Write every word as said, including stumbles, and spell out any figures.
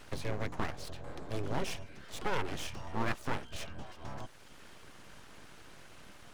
is your request. English, Spanish, or French?